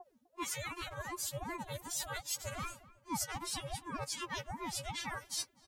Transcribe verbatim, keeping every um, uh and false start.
Is there anyone sworn with the switch today? This episode is brought to you by Bruce Insurance.